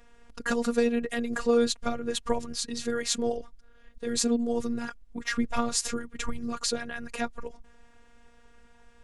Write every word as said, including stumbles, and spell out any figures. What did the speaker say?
The cultivated and enclosed part of this province is very small. There is little more than that which we pass through between Luxan and the capital.